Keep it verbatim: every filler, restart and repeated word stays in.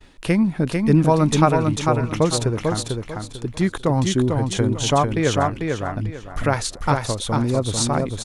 King had King involuntarily drawn close to the close to the count. The Duc d'Anjou had turned sharply around and pressed Athos on the other side.